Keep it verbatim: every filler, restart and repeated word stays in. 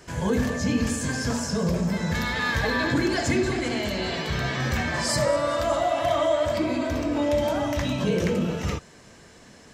어찌 사셨어 아이고 우리가 제일 좋네